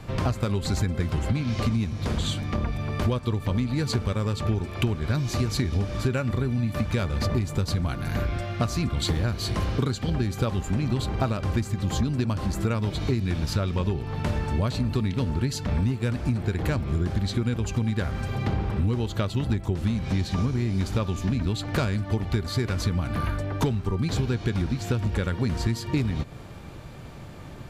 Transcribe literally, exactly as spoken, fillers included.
hasta los sesenta y dos mil quinientos. Cuatro familias separadas por tolerancia cero serán reunificadas esta semana. Así no se hace. Responde Estados Unidos a la destitución de magistrados en El Salvador. Washington y Londres niegan intercambio de prisioneros con Irán. Nuevos casos de COVID diecinueve en Estados Unidos caen por tercera semana. Compromiso de periodistas nicaragüenses en el